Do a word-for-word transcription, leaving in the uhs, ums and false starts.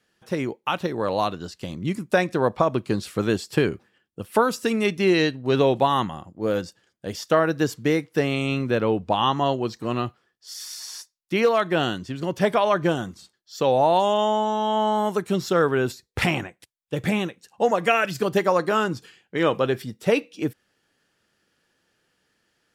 I'll tell you, I'll tell you where a lot of this came. You can thank the Republicans for this too. The first thing they did with Obama was they started this big thing that Obama was going to steal our guns. He was going to take all our guns. So all the conservatives panicked. They panicked. Oh my God, he's going to take all our guns. You know, but if you take, if